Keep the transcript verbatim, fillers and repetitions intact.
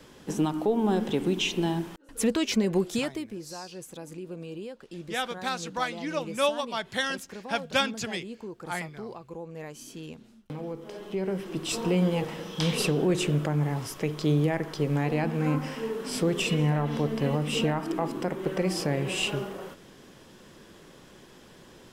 Знакомое, привычное. Цветочные букеты, пейзажи с разливами рек и бескрайними полями и лесами раскрывают многоликую красоту огромной России. Вот первое впечатление, мне все очень понравилось. Такие яркие, нарядные, сочные работы. Вообще автор потрясающий.